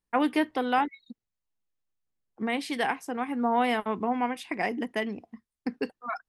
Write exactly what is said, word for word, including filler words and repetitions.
حاول كده تطلعني. ماشي، ده احسن واحد، ما هو يا ما هو ما عملش حاجة عدلة تانية.